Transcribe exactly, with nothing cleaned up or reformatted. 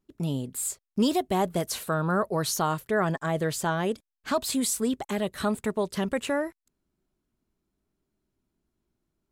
needs. Need a bed that's firmer or softer on either side? Helps you sleep at a comfortable temperature?